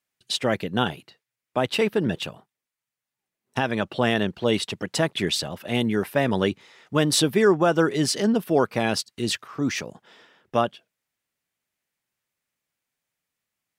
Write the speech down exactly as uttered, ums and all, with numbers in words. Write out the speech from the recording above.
Strike at Night by Chapin Mitchell. Having a plan in place to protect yourself and your family when severe weather is in the forecast is crucial, but